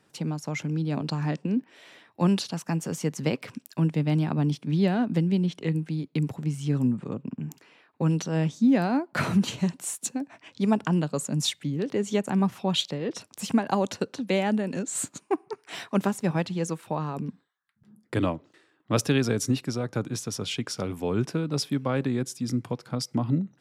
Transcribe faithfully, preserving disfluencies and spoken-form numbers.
Thema Social Media unterhalten. Und das Ganze ist jetzt weg und wir wären ja aber nicht wir, wenn wir nicht irgendwie improvisieren würden. Und äh, hier kommt jetzt jemand anderes ins Spiel, der sich jetzt einmal vorstellt, sich mal outet, wer er denn ist und was wir heute hier so vorhaben. Genau. Was Theresa jetzt nicht gesagt hat, ist, dass das Schicksal wollte, dass wir beide jetzt diesen Podcast machen.